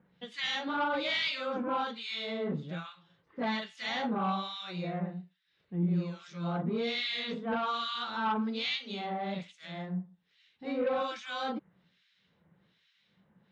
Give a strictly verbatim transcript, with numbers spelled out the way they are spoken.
Serce moje już odjeżdża, serce moje już odjeżdża, a mnie nie chce. Już odjeżdża.